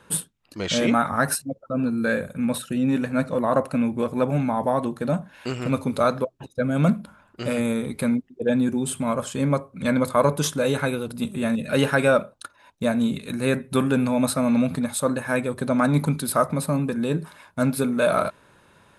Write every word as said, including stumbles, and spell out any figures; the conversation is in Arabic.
آه، ماشي. مع عكس مثلا ال- المصريين اللي هناك او العرب كانوا اغلبهم مع بعض وكده. مهم. فانا كنت قاعد لوحدي تماما. مهم. آه، كان جيراني روس ما اعرفش ايه، ما يعني ما تعرضتش لاي حاجه غير دي، يعني اي حاجه يعني اللي هي تدل ان هو مثلا انا ممكن يحصل لي حاجه وكده، مع اني كنت ساعات مثلا بالليل انزل